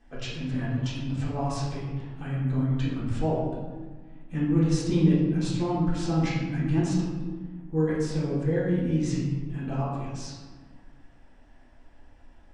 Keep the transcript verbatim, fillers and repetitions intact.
Which advantage in the philosophy I am going to unfold, and would esteem it a strong presumption against it, were it so very easy and obvious.